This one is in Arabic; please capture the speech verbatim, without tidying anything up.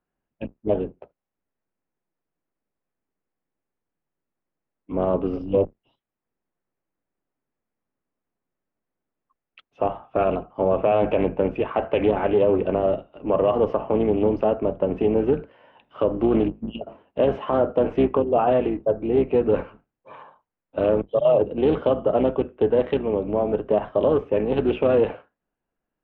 اتلغت. ما بالظبط. صح فعلا، هو فعلا كان التنسيق حتى جه عالي قوي. انا مره واحده صحوني من النوم ساعه ما التنسيق نزل، خضوني. اصحى التنسيق كله عالي، طب ليه كده؟ آم، آه، ليه الخض؟ انا كنت داخل بمجموعه مرتاح خلاص، يعني اهدوا شويه.